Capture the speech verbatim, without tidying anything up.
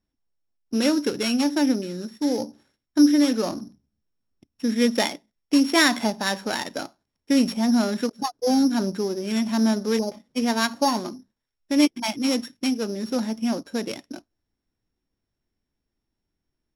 没有酒店，应该算是民宿，他们是那种就是在地下开发出来的，就以前可能是矿工他们住的，因为他们不是在地下挖矿嘛，就那还那个那个民宿还挺有特点的。